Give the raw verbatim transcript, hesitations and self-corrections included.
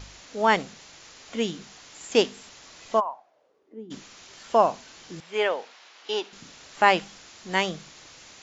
one, three, six, four, three, four, zero, eight, five, nine.